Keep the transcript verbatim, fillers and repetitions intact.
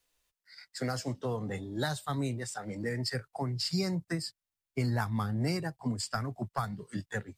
Es un asunto donde las familias también deben ser conscientes en la manera como están ocupando el territorio